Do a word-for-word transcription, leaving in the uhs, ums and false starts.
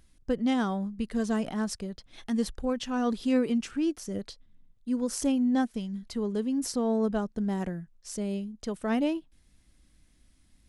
But now, because I ask it, and this poor child here entreats it, you will say nothing to a living soul about the matter, say, till Friday?"